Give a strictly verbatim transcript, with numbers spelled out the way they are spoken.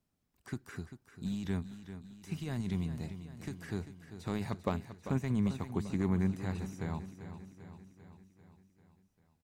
크크, 이 이름 특이한 이름인데. 크크, 저희 합반 선생님이셨고 지금은 은퇴하셨어요.